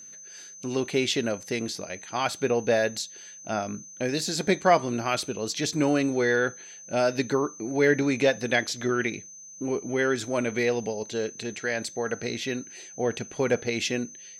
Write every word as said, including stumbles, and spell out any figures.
the location of things like hospital beds. Um, this is a big problem in hospitals, just knowing where uh, the where do we get the next Gertie? Where is one available to, to transport a patient or to put a patient